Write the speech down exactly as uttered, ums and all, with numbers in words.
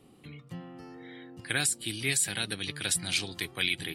Краски леса радовали красно-желтой палитрой